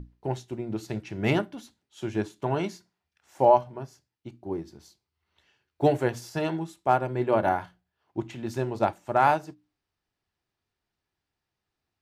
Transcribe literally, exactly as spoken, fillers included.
construindo sentimentos, sugestões, formas e coisas. Conversemos para melhorar. Utilizemos a frase